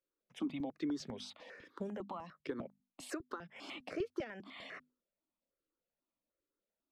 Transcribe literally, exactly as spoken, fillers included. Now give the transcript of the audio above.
zum Thema Optimismus. Wunderbar. Genau. Super. Christian,